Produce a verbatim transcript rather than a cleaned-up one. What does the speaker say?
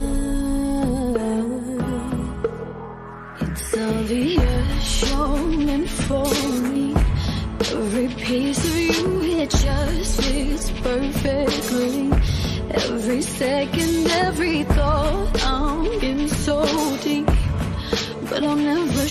It's obvious you're meant for me. Every piece of you, it just fits perfectly. Every second, every thought, I'm in so deep, but I'll never